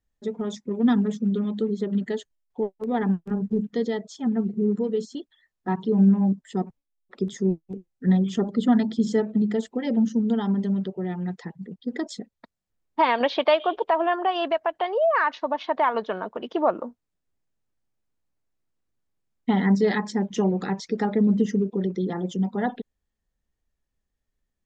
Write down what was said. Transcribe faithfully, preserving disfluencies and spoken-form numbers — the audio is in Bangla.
খরচ করবো না, আমরা সুন্দর মতো হিসাব নিকাশ করবো। আর আমরা ঘুরতে যাচ্ছি, আমরা ঘুরবো বেশি, বাকি অন্য সব কিছু মানে সবকিছু অনেক হিসাব নিকাশ করে এবং সুন্দর আমাদের মতো করে আমরা থাকবো, ঠিক আছে? হ্যাঁ, আমরা সেটাই করবো। তাহলে আমরা এই ব্যাপারটা নিয়ে আর সবার সাথে আলোচনা করি, কি বলো? হ্যাঁ, আজ আচ্ছা চলো আজকে কালকের মধ্যে শুরু করে দিই আলোচনা করা।